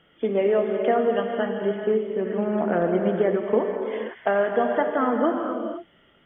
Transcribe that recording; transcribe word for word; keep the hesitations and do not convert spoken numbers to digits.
Il y a eu entre quinze et vingt-cinq blessés selon euh, les médias locaux. Euh, dans certains autres